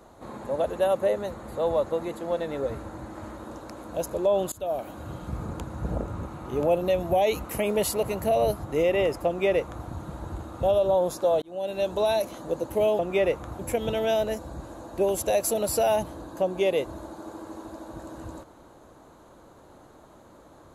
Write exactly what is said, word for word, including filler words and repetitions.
Don't got the down payment? So what? Go get you one anyway. That's the Lone Star. You want in them white, creamish looking color? There it is. Come get it. Another Lone Star. You want in them black with the chrome? Come get it. You trimming around it? Dual stacks on the side? Come get it.